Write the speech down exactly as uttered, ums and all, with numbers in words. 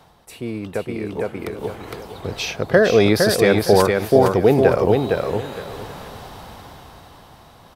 T W W, which apparently used to stand for for the window.